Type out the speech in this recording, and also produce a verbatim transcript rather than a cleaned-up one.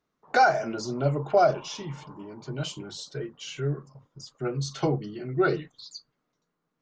Guyan is a never-quiet chief in the international stature of his friends Toby and Graves.